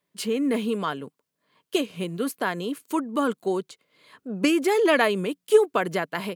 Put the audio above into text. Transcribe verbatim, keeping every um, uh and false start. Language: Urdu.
مجھے نہیں معلوم کہ ہندوستانی فٹ بال کوچ بیجا لڑائی میں کیوں پڑ جاتا ہے۔